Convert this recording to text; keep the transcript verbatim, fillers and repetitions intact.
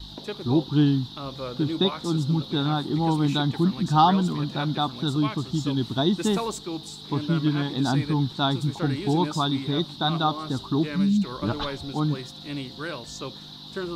so Brillen versteckt und ich musste dann halt immer, wenn dann Kunden kamen und dann gab es ja so verschiedene Preise, verschiedene in Anführungszeichen Komfort, Qualitätsstandards der Kloppen ja. und